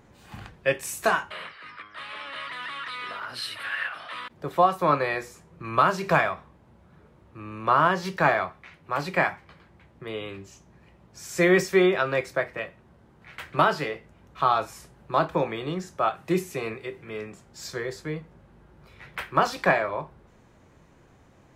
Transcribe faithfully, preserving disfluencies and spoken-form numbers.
Let's start! The first one is マジかよ。マジかよ。マジかよ means seriously unexpected. マジ has multiple meanings, but this scene it means seriously. マジかよ